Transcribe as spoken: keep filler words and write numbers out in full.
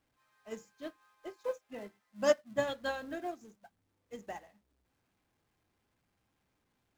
It's just it's just good. But the the noodles is is better.